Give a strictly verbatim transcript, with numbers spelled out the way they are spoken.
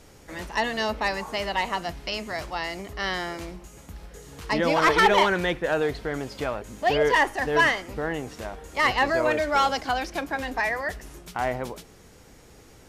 I don't know if I would say that I have a favorite one. Um, I you don't do. Wanna, I you don't want to make the other experiments jealous. Flame they're, tests are fun. Burning stuff. Yeah, ever wondered where all the colors come from in fireworks? I have.